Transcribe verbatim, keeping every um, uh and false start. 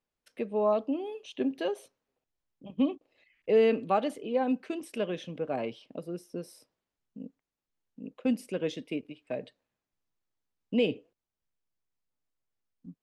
geworden. Stimmt das? Mhm. Ähm, war das eher im künstlerischen Bereich? Also ist das eine künstlerische Tätigkeit? Nee.